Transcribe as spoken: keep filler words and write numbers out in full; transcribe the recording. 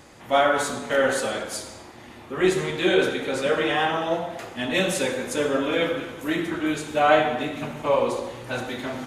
virus and parasites. The reason we do it is because every animal and insect that's ever lived, reproduced, died, and decomposed has become